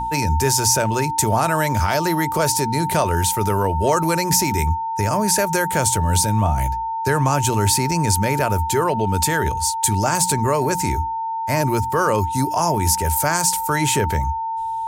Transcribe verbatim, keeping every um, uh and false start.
and disassembly to honoring highly requested new colors for their award-winning seating, they always have their customers in mind. Their modular seating is made out of durable materials to last and grow with you. And with Burrow, you always get fast, free shipping.